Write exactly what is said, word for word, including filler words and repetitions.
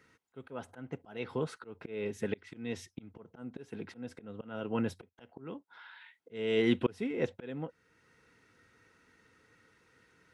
creo que bastante parejos, creo que selecciones importantes, selecciones que nos van a dar buen espectáculo. Eh, y pues sí, esperemos